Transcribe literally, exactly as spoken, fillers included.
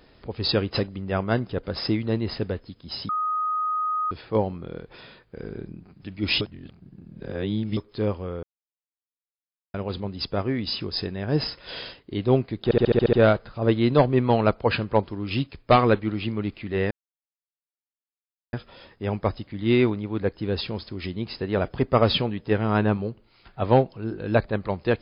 Professeur Itzhak Binderman, qui a passé une année sabbatique ici, de forme euh, de biochimie, euh, docteur euh, malheureusement disparu ici au C N R S, et donc qui a, qui a travaillé énormément l'approche implantologique par la biologie moléculaire, et en particulier au niveau de l'activation ostéogénique, c'est-à-dire la préparation du terrain en amont, avant l'acte implantaire.